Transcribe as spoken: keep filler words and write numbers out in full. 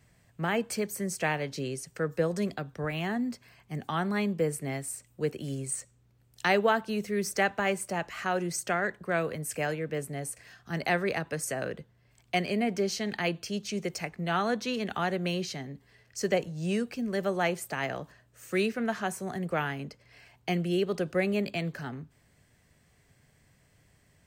My tips and strategies for building a brand and online business with ease. I walk you through step-by-step how to start, grow, and scale your business on every episode. And in addition, I teach you the technology and automation so that you can live a lifestyle free from the hustle and grind and be able to bring in income.